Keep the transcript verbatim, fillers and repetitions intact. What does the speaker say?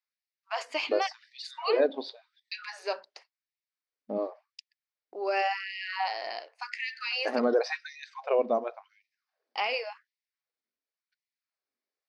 بس احنا بس في سيناريوهات وصعب. بالظبط. اه وفاكرة كويس. احنا مدرستنا دي فترة برضه عملت. ايوه